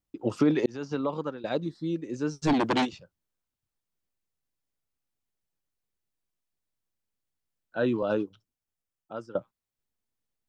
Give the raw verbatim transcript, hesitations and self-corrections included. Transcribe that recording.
وفي الازاز الاخضر العادي، في الازاز اللي بريشه. ايوه ايوه. ازرق.